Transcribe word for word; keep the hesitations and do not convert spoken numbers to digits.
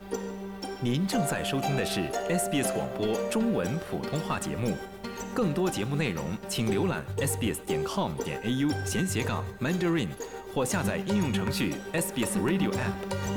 您正在收听的是 S B S 广播中文普通话节目，更多节目内容请浏览 s b s 点 com 点 a u 闲斜杠 Mandarin 或下载应用程序 S B S Radio App。